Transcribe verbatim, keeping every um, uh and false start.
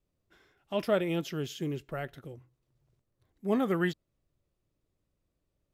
I'll try to answer as soon as practical. One of the reasons